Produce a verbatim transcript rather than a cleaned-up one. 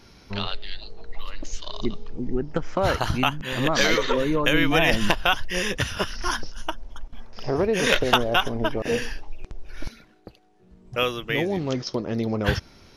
God, dude, I'm drawing fuck. Dude, what the fuck, dude? I'm not like, why are you all Everybody. Everybody has the same reaction when he draws. That was amazing. No one likes when anyone else